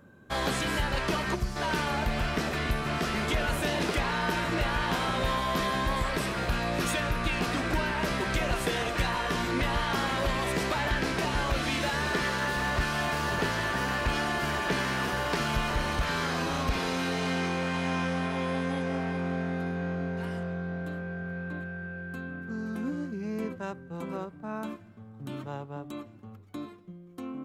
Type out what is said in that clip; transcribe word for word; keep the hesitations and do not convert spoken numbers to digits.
Sin nada que ocultar, quiero acercarme a vos, sentir tu cuerpo, quiero acercarme a vos para nunca olvidar. Ba ba ba ba ba ba.